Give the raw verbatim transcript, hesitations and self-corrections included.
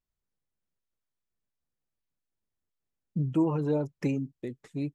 दो हज़ार तीन पे थी।